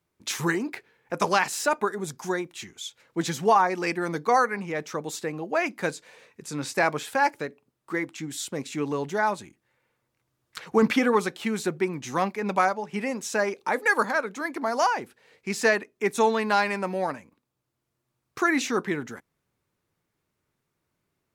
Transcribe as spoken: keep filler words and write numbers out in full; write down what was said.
Drink? At the Last Supper, it was grape juice, which is why later in the garden he had trouble staying awake, because it's an established fact that grape juice makes you a little drowsy. When Peter was accused of being drunk in the Bible, he didn't say, "I've never had a drink in my life." He said, "It's only nine in the morning." Pretty sure Peter drank.